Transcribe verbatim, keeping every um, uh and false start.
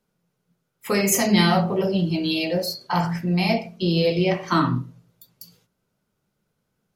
Fue diseñado por los ingenieros Ahmed y Elia Ham.